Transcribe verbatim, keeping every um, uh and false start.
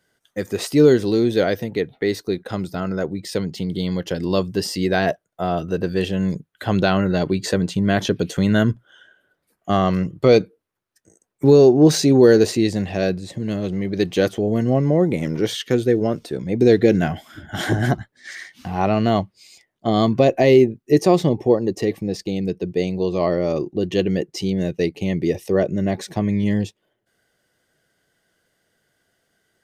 if the Steelers lose, I think it basically comes down to that Week seventeen game, which I'd love to see that uh, the division come down to that Week seventeen matchup between them. Um, but we'll we'll see where the season heads. Who knows? Maybe the Jets will win one more game just because they want to. Maybe they're good now. I don't know. Um, but I, it's also important to take from this game that the Bengals are a legitimate team, that they can be a threat in the next coming years.